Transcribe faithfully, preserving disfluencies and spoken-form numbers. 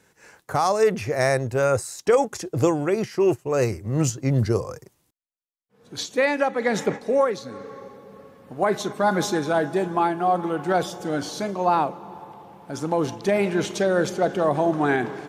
college and uh, stoked the racial flames. Enjoy. To stand up against the poison of white supremacy, as I did my inaugural address, to single out as the most dangerous terrorist threat to our homeland